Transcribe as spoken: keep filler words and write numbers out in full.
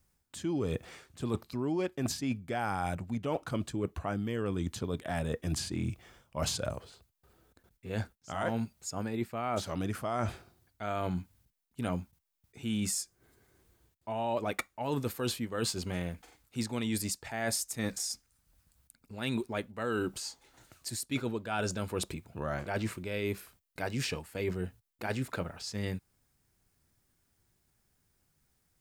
to it to look through it and see God, we don't come to it primarily to look at it and see ourselves. Yeah. Psalm, All right. Psalm eighty-five. Psalm eighty-five. Um, you know, he's all like all of the first few verses, man, he's going to use these past tense language, like verbs, to speak of what God has done for his people. Right. God, you forgave. God, you showed favor. God, you've covered our sin.